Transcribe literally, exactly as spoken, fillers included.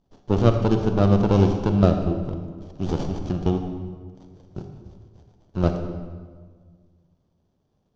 Pořád tady před námi teda leží ten nákup. Už zapustím to. Ne.